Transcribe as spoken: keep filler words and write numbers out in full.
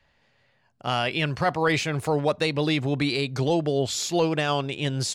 uh, in preparation for what they believe will be a global slowdown in